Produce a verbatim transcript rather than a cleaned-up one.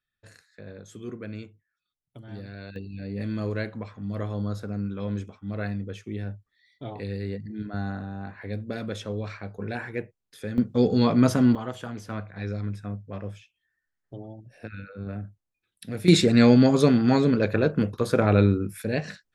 آه، صدور بانيه. تمام. يا يا يا اما وراك بحمرها مثلا، اللي هو مش بحمرها يعني بشويها. آه، اه. يا اما حاجات بقى بشوحها، كلها حاجات فاهم. أو أو مثلا ما بعرفش اعمل سمك، عايز اعمل سمك ما بعرفش. تمام. آه، مفيش يعني، هو معظم معظم الاكلات مقتصرة على الفراخ.